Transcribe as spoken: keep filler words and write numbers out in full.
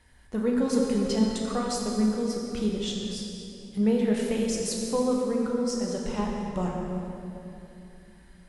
The wrinkles of contempt crossed the wrinkles of peevishness, and made her face as full of wrinkles as a pat of butter.